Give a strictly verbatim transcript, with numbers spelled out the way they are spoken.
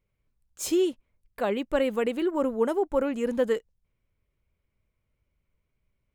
சீ, கழிப்பறை வடிவில் ஒரு உணவுப் பொருள் இருந்தது.